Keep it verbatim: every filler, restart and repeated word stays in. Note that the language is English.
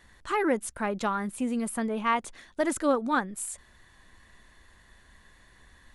"Pirates!" cried John, seizing a Sunday hat. "Let us go at once."